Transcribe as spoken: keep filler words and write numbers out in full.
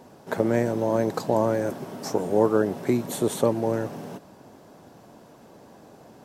Command line client for ordering pizza somewhere.